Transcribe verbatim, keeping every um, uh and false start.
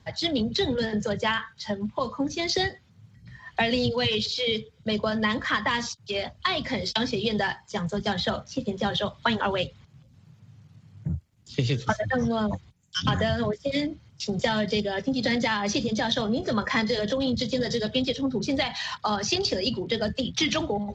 知名政论作家陈破空先生，而另一位是美国南卡大学艾肯商学院的讲座教授谢田教授，欢迎二位。谢谢主持人。好的，那么好的，我先请教这个经济专家谢田教授，您怎么看这个中印之间的这个边界冲突？现在呃掀起了一股这个抵制中国